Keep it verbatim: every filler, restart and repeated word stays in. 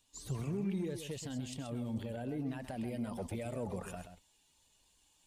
სრულიად შესანიშნავი მომღერალი ნატალია ნაყოფია, როგორ ხარ?